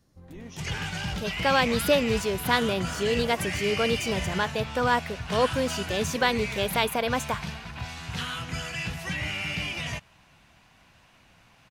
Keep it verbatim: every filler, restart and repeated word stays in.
結果はにせんにじゅうさんねんじゅうにがつじゅうごにちのジャマネットワークオープン誌電子版に掲載されました。